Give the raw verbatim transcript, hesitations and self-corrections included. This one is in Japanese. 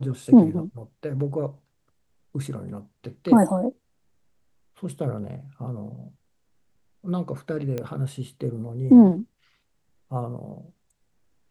助手席にうんうん。乗って、僕は後ろに乗ってて、はいはい。そしたらね、あの、なんかふたりで話してるのに、うん。あの、